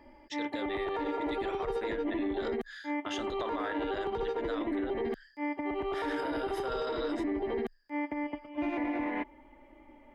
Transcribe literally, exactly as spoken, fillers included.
شركة ب- بتجري حرفيا بال... عشان تطلع الموديل بتاعه كده. ف